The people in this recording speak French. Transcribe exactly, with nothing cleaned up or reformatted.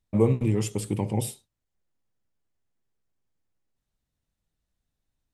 Album, déjà, je sais pas ce que t'en penses.